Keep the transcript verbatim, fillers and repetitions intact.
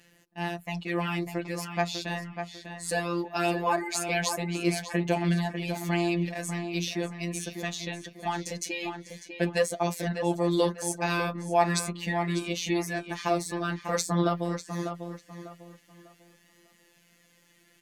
Uh, thank you, Ryan, for this question. So, uh, water scarcity is predominantly framed as an issue of insufficient quantity, but this often overlooks um, water security issues at the household and personal level.